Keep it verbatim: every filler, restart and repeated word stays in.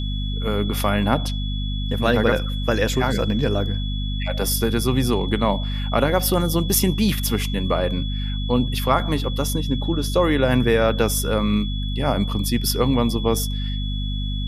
äh, gefallen hat. Ja, vor allem, weil, er, weil er schuld ist an der Niederlage. Ja, das, das sowieso, genau. Aber da gab es so, so ein bisschen Beef zwischen den beiden. Und ich frage mich, ob das nicht eine coole Storyline wäre, dass, ähm, ja, im Prinzip es irgendwann sowas